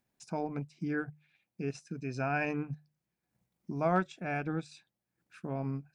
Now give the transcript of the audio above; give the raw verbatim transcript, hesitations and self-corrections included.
installment here is to design large adders from